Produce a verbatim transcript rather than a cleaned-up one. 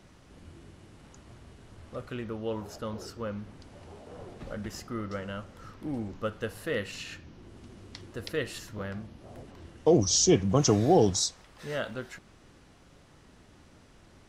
Luckily the wolves don't swim. I'd be screwed right now. Ooh, but the fish... The fish swim. Oh shit, a bunch of wolves. Yeah, they're... Tr